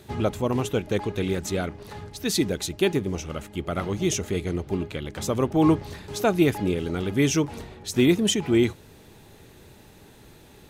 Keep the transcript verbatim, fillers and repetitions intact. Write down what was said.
πλατφόρμα storyteco τελεία gr. Στη σύνταξη και τη δημοσιογραφική παραγωγή Σοφία Γιαννοπούλου και Έλεκα Σταυροπούλου, στα διεθνή Έλενα Λεβίζου, στη ρύθμιση του ήχου